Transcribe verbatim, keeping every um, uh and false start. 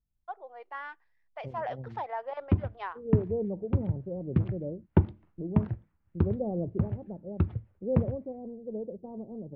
tốt của người ta. Tại sao lại cứ phải là game mới được nhỉ? Game nó cũng làm cho em được những cái đấy, đúng không? Thì vấn đề là chị đang áp đặt em. Game nó cho em những cái đấy, tại sao mà em lại phải